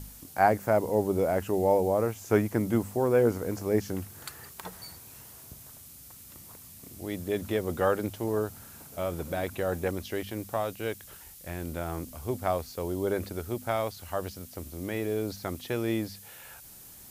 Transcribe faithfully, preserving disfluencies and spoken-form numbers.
ag fab over the actual wall of water. So you can do four layers of insulation. We did give a garden tour of the backyard demonstration project and um, a hoop house. So we went into the hoop house, harvested some tomatoes, some chilies.